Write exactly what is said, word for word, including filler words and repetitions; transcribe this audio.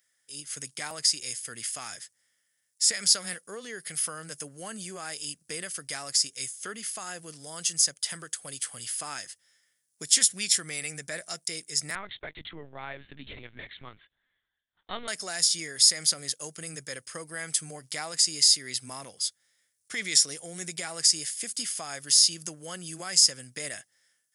for the Galaxy A thirty-five. Samsung had earlier confirmed that the One U I eight beta for Galaxy A thirty-five would launch in September twenty twenty-five. With just weeks remaining, the beta update is now expected to arrive at the beginning of next month. Unlike last year, Samsung is opening the beta program to more Galaxy A series models. Previously, only the Galaxy A fifty-five received the One U I seven beta.